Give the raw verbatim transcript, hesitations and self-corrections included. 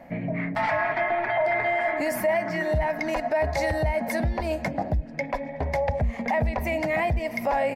You said you loved me, but you lied to me. Everything I did for